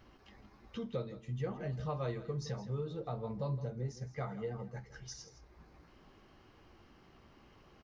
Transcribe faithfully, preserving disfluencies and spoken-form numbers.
Tout en étudiant, elle travaille comme serveuse avant d'entamer sa carrière d'actrice.